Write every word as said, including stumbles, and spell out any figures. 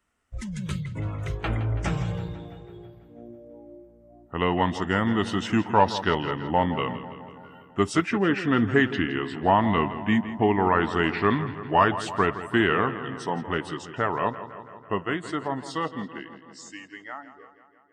Hello once again, this is Hugh Crosskill in London. The situation in Haiti is one of deep polarization, widespread fear, in some places terror, pervasive uncertainty, seething anger.